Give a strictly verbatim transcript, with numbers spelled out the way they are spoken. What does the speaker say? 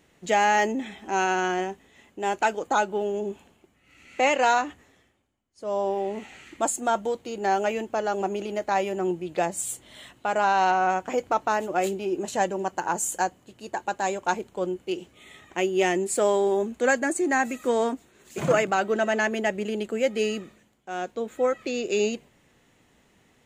dyan uh, na tago-tagong pera. So, mas mabuti na ngayon pa lang mamili na tayo ng bigas para kahit papano ay hindi masyadong mataas at kikita pa tayo kahit konti. Ayan. So, tulad ng sinabi ko, ito ay bago naman namin nabili ni Kuya Dave, uh, two forty-eight.